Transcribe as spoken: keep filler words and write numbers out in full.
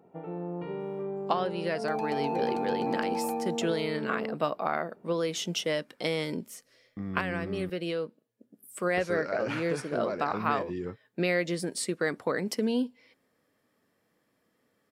All of you guys are really, really, really nice to Julian and I about our relationship. And mm. I don't know, I made a video forever so, ago, years ago, about how marriage isn't super important to me.